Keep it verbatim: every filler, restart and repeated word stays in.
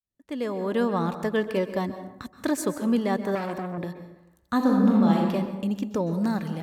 ത്തിലെ ഓരോ വാർത്തകൾ കേൾക്കാൻ അത്ര സുഖമില്ലാത്തതായതുകൊണ്ട് അതൊന്നും വായിക്കാൻ എനിക്ക് തോന്നാറില്ല.